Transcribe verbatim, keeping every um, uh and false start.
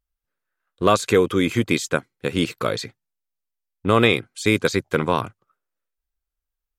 Laskeutui hytistä ja hihkaisi. No niin, siitä sitten vaan.